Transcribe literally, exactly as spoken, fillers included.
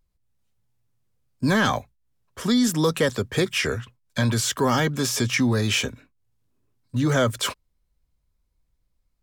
Now, please look at the picture and describe the situation. You have